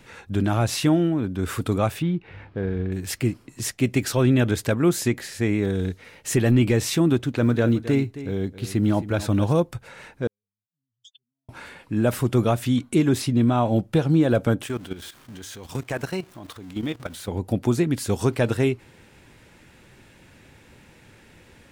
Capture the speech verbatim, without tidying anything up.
de narration, de photographie. Euh, ce, qui est, ce qui est extraordinaire de ce tableau, c'est que c'est, euh, c'est la négation de toute la modernité euh, qui s'est mise en place en Europe. Euh, La photographie et le cinéma ont permis à la peinture de, de se recadrer, entre guillemets, pas de se recomposer, mais de se recadrer